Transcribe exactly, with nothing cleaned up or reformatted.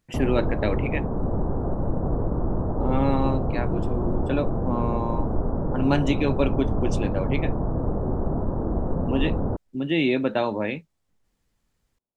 शुरुआत करता हूँ, ठीक है। अ, क्या पूछूं, चलो अ, हनुमान जी के ऊपर कुछ पूछ लेता हूँ, ठीक है। मुझे मुझे ये बताओ भाई